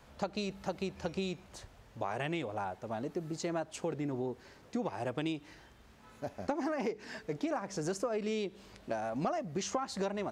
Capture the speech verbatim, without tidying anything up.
थकित थकित थकित भएर नै होला तपाईँले त्यो विषयमा छोडिदिनु भयो त्यो भएर पनि तपाईँलाई के लाग्छ जस्तो अहिले मलाई विश्वास गर्ने